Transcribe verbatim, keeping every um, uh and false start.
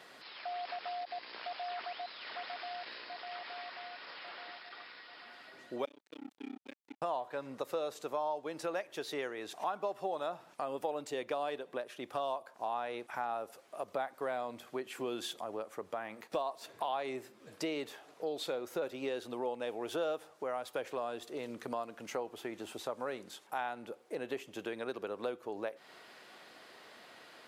Welcome to Bletchley Park and the first of our winter lecture series. I'm Bob Horner. I'm a volunteer guide at Bletchley Park. I have a background which was, I work for a bank, but I did also thirty years in the Royal Naval Reserve, where I specialised in command and control procedures for submarines. And in addition to doing a little bit of local lecture,